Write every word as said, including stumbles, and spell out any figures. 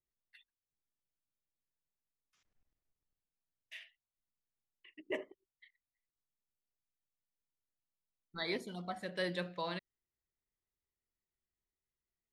Ma io sono passata al Giappone.